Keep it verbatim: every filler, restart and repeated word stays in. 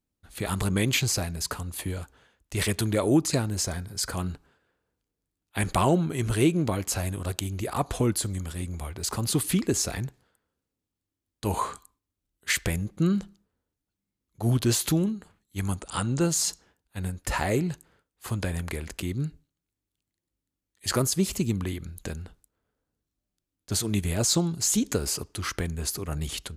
für andere Menschen sein, es kann für die Rettung der Ozeane sein, es kann ein Baum im Regenwald sein oder gegen die Abholzung im Regenwald. Es kann so vieles sein. Doch spenden, Gutes tun, jemand anders einen Teil von deinem Geld geben, ist ganz wichtig im Leben, denn das Universum sieht das, ob du spendest oder nicht. Und